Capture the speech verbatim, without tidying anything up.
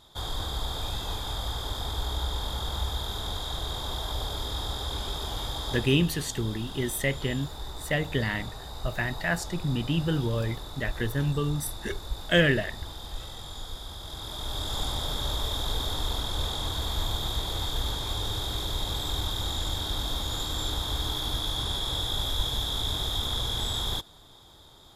The game's story is set in Celtland, a fantastic medieval world that resembles Ireland.